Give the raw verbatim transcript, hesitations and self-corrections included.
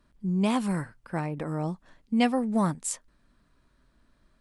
"Never!" cried Earl. "Never once."